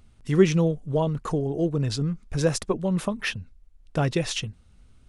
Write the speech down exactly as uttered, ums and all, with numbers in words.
The original one-call organism possessed but one function: digestion.